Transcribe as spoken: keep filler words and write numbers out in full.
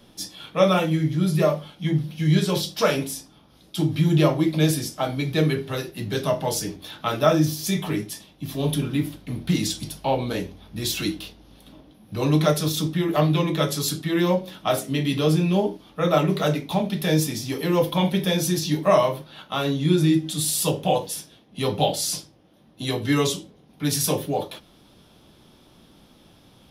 Rather, you use their you you use your strength to build their weaknesses and make them a, a better person. And that is secret if you want to live in peace with all men this week. Don't look at your superior. I mean, don't look at your superior as maybe he doesn't know. Rather, look at the competencies, your area of competencies you have, and use it to support your boss in your various places of work.